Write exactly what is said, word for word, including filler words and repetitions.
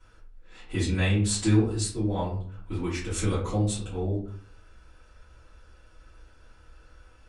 His name still is the one with which to fill a concert hall.